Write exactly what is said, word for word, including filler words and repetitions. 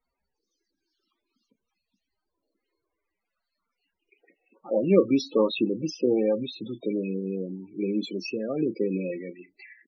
Allora, io ho visto, sì, le ho viste, ho visto tutte le, le isole, sia eoliche che le Egadi.